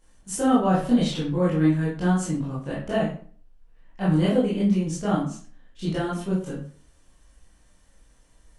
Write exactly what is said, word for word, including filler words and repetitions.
The summer wife finished embroidering her dancing cloth that day, and whenever the Indians danced, she danced with them.